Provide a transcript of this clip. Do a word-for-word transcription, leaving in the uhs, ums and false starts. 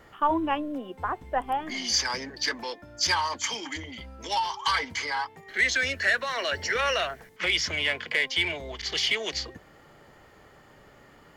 好安逸，巴适很。以下节目家畜为你，我爱听。对声音太棒了，绝了！卫生严格，该节目无耻惜无耻。